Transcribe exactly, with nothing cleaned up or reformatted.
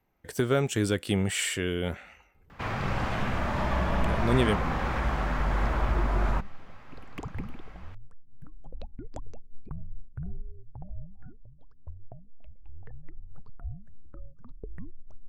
aktywem, czy jest jakimś... No nie wiem.